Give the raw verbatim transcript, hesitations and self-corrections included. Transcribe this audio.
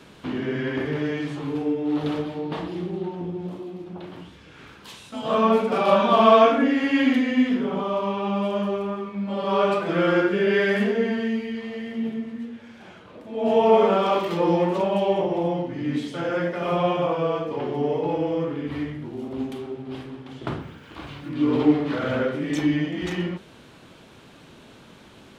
Nunca vi